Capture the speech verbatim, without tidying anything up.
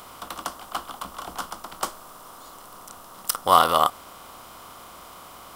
Whatever.